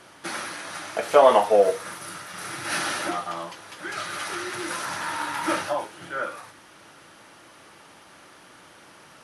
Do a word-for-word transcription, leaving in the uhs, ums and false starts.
I fell in a hole. Uh-oh. Oh, shit.